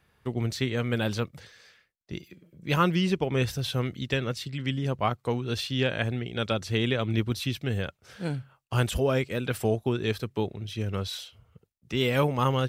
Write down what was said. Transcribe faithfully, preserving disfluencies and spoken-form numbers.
dokumentere, men altså, det, vi har en viceborgmester, som i den artikel, vi lige har bragt, går ud og siger, at han mener, der er tale om nepotisme her. Mm. Og han tror ikke, alt er foregået efter bogen, siger han også. Det er jo meget, meget